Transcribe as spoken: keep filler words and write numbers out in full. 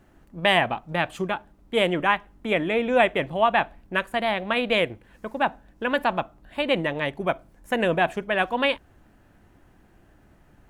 แบบอะแบบชุดอะเปลี่ยนอยู่ได้เปลี่ยนเรื่อยๆเปลี่ยนเพราะว่าแบบนักแสดงไม่เด่นแล้วก็แบบแล้วมันจะแบบให้เด่นยังไงกูแบบเสนอแบบชุดไปแล้วก็ไม่